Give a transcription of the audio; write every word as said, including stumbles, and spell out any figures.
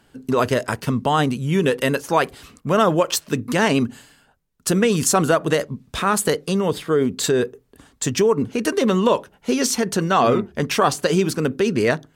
like a, a combined unit. And it's like when I watched the game, to me, he sums it up with that pass that Enoch threw to to Jordan. He didn't even look. He just had to know mm. and trust that he was going to be there